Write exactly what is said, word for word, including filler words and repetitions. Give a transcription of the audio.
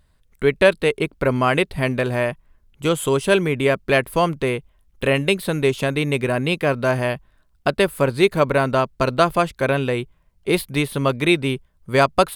Twitter ਤੇ ਇੱਕ ਪ੍ਰਮਾਣਿਤ ਹੈਂਡਲ ਹੈ ਜੋ ਸੋਸ਼ਲ ਮੀਡੀਆ ਪਲੇਟਫਾਰਮ ਤੇ ਟ੍ਰੈਂਡਿੰਗ ਸੰਦੇਸ਼ਾਂ ਦੀ ਨਿਗਰਾਨੀ ਕਰਦਾ ਹੈ ਅਤੇ ਫਰਜ਼ੀ ਖ਼ਬਰਾਂ ਦਾ ਪਰਦਾਫਾਸ਼ ਕਰਨ ਲਈ ਇਸ ਦੀ ਸਮੱਗਰੀ ਦੀ ਵਿਆਪਕ